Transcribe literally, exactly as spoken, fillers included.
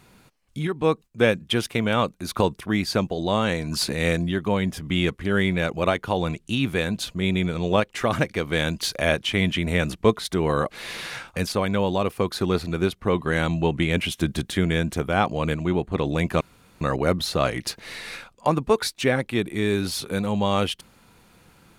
Your book that just came out is called Three Simple Lines, and you're going to be appearing at what I call an event, meaning an electronic event at Changing Hands Bookstore. And so I know a lot of folks who listen to this program will be interested to tune in to that one, and we will put a link on our website. On the book's jacket is an homage